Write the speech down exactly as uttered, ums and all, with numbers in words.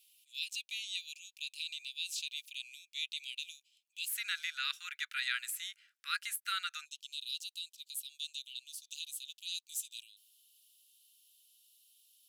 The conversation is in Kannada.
ವಾಜಪೇಯಿಯವರು ಪ್ರಧಾನಿ ನವಾಜ್ ಷರೀಫ್ರನ್ನು ಭೇಟಿ ಮಾಡಲು ಬಸ್ಸಿನಲ್ಲಿ ಲಾಹೋರ್ಗೆ ಪ್ರಯಾಣಿಸಿ ಪಾಕಿಸ್ತಾನದೊಂದಿಗಿನ ರಾಜತಾಂತ್ರಿಕ ಸಂಬಂಧಗಳನ್ನು ಸುಧಾರಿಸಲು ಪ್ರಯತ್ನಿಸಿದರು.